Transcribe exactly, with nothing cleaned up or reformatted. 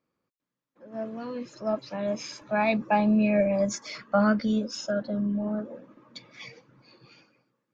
The lower slopes are described by Muir as boggy, silty moorland.